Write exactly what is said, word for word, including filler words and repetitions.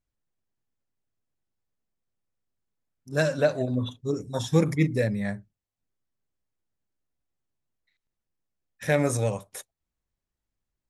لا لا، ومشهور مشهور جدا يعني. خامس غلط.